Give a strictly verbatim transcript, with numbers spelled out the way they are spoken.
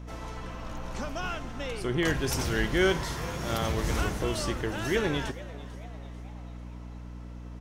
So here, this is very good. Uh, we're gonna go Foe Seeker. Really need to